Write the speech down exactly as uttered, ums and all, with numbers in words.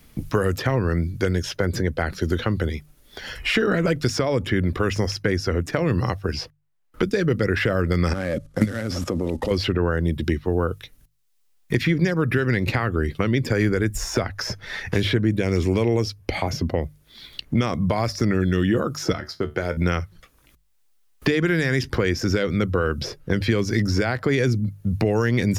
for a hotel room than expensing it back to the company. Sure, I like the solitude and personal space a hotel room offers, but they have a better shower than the Hyatt, and their house is a little closer to where I need to be for work. If you've never driven in Calgary, let me tell you that it sucks and should be done as little as possible. Not Boston or New York sucks, but bad enough. David and Annie's place is out in the burbs and feels exactly as boring and